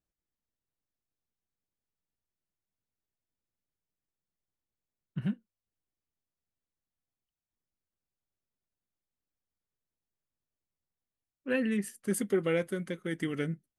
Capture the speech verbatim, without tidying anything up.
Ujú. Órale, está súper barato un taco de tiburón.